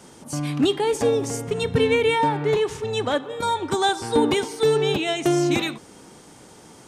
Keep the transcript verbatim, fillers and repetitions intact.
Неказист, неприверядлив, ни в одном глазу безумия серебро.